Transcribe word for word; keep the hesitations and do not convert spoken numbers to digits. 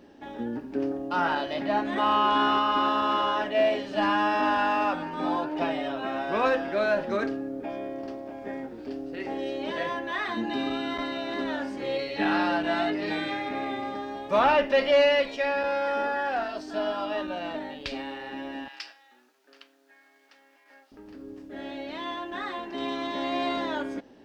Allez demander à mon père. Good, good, that's good. Votre petit cœur serait le mien.